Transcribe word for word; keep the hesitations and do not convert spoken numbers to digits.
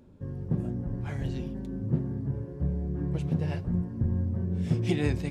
Where is he? Where's my dad? He didn't think